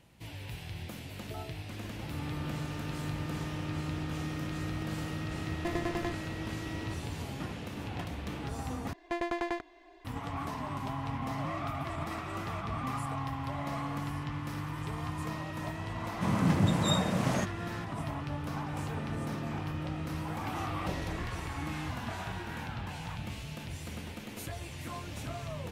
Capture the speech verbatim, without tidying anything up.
Take control.